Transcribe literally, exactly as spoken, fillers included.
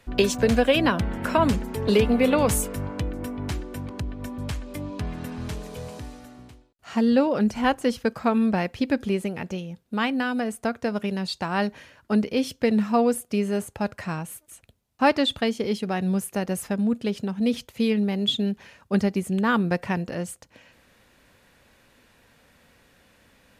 Ich bin Verena. Komm, legen wir los. Hallo und herzlich willkommen bei People Pleasing A D. Mein Name ist Doktor Verena Stahl und ich bin Host dieses Podcasts. Heute spreche ich über ein Muster, das vermutlich noch nicht vielen Menschen unter diesem Namen bekannt ist.